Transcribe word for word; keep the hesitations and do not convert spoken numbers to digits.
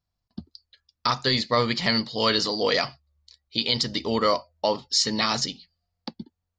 After his brother became employed as a lawyer, he entered the order of Sannyasi.